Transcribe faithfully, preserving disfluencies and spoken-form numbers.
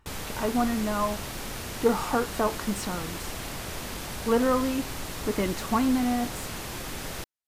I want to know your heartfelt concerns. Literally, within twenty minutes,